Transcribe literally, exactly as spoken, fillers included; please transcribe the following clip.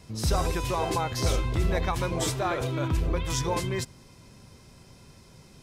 Σάπιο το αμάξι, γυναίκα με μουστάκι, με τους γονείς